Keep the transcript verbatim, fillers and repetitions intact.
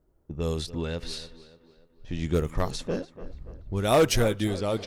those lifts, should you go to CrossFit? What I would try to do is I would